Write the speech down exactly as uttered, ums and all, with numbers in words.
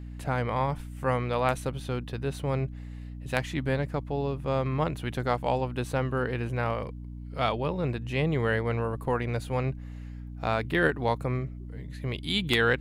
time off from the last episode to this one. It's actually been a couple of uh, months. We took off all of December. It is now uh, well into January when we're recording this one. Uh, Garrett, welcome. Excuse me, E. Garrett